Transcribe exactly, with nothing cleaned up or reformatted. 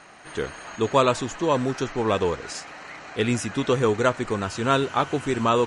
lo cual asustó a muchos pobladores. El Instituto Geográfico Nacional ha confirmado